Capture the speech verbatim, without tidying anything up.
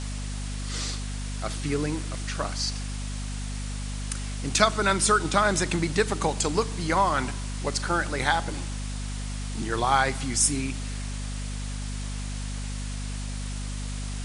A feeling of trust. In tough and uncertain times, it can be difficult to look beyond what's currently happening. In your life, you see